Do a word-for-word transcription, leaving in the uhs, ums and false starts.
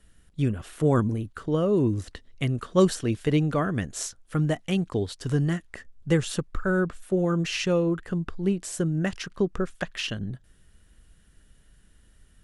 uniformly clothed in closely fitting garments from the ankles to the neck. Their superb form showed complete symmetrical perfection.